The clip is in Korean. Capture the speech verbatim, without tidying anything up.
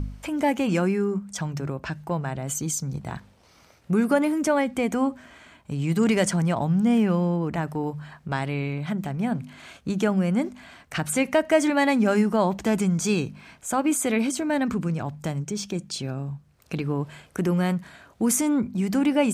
생각의 여유 정도로 바꿔 말할 수 있습니다. 물건을 흥정할 때도 유도리가 전혀 없네요 라고 말을 한다면 이 경우에는 값을 깎아줄 만한 여유가 없다든지 서비스를 해줄 만한 부분이 없다는 뜻이겠죠. 그리고 그동안 옷은 유도리가